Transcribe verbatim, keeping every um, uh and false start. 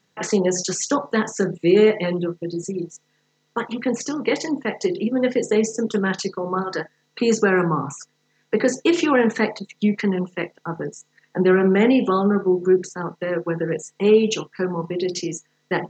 vaccine is to stop that severe end of the disease. But you can still get infected, even if it's asymptomatic or milder. Please wear a mask. Because if you're infected, you can infect others. And there are many vulnerable groups out there, whether it's age or comorbidities, that